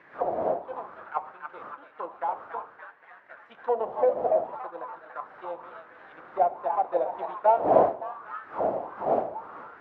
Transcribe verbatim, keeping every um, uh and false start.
affinché tutto il campo si conoscesse nel senso dell'attività assieme, iniziasse a fare dell'attività